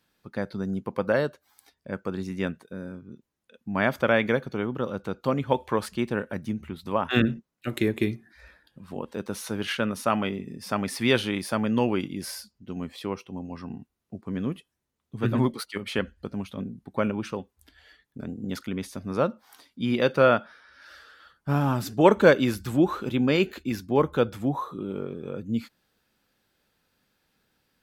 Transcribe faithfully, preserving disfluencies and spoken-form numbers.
пока туда не попадает под Resident. Моя вторая игра, которую я выбрал, это Tony Hawk Pro Skater один плюс два. Окей, mm. окей. Okay, okay. Вот, это совершенно самый, самый свежий и самый новый из, думаю, всего, что мы можем упомянуть в этом mm-hmm. выпуске вообще, потому что он буквально вышел несколько месяцев назад. И это а, сборка из двух ремейк и сборка двух э, одних